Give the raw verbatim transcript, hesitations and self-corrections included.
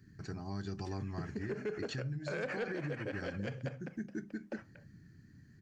Zaten ağaca dalan var diye. E kendimizi ifade ediyorduk yani.